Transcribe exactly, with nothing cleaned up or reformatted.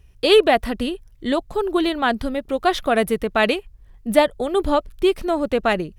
এই ব্যথাটি লক্ষণগুলির মাধ্যমে প্রকাশ করা যেতে পারে, যার অনুভব তীক্ষ্ণ হতে পারে।